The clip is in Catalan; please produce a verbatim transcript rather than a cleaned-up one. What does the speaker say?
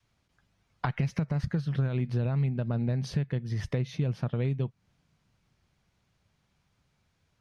Aquesta tasca es realitzarà amb independència que existeixi el servei d'ocupació.